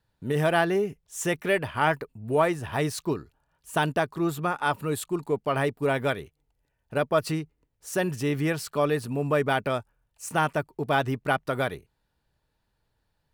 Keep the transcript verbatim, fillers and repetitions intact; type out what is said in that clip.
मेहराले sacred heart boys high सकुल, सान्टा क्रुजमा आफ्नो स्कुलको पढाइ पुरा गरे र पछि सेन्ट जेभियर्स कलेज, मुम्बईबाट स्नातक उपाधि प्राप्त गरे।